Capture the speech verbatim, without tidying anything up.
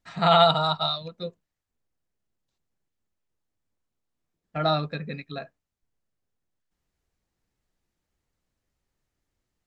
हाँ हाँ हाँ, वो तो खड़ा होकर के निकला है।